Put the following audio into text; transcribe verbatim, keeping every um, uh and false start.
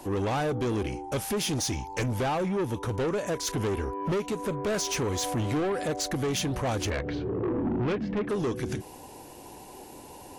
Reliability, efficiency, and value of a Kubota excavator make it the best choice for your excavation projects. Let's take a look at the